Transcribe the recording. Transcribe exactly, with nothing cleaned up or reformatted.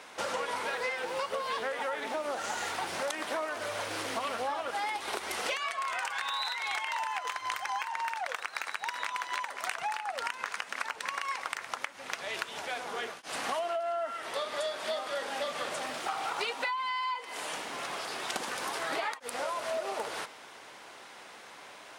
twenty seconds. There you go, ready to counter. Ready to counter. Counter, counter. Hey, defense, right. Counter. Counter, counter, counter. Defense. Yeah.